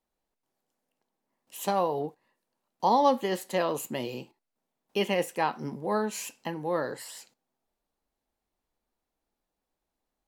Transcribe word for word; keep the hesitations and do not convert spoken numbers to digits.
So, all of this tells me it has gotten worse and worse.